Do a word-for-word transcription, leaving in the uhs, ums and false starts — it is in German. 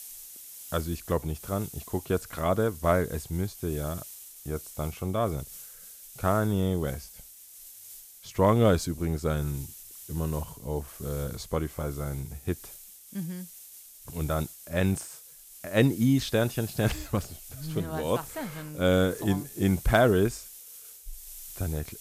Also ich glaube nicht dran. Ich gucke jetzt gerade, weil es müsste ja jetzt dann schon da sein. Kanye West. Stronger ist übrigens ein, immer noch auf äh, Spotify sein Hit. Mhm. Und dann Ns, N I Sternchen, Sternchen, was ist das für ein ja, Wort? Was ist das denn für ein äh, in, in Paris. Dann